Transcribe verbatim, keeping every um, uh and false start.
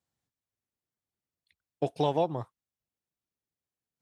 Oklava mı?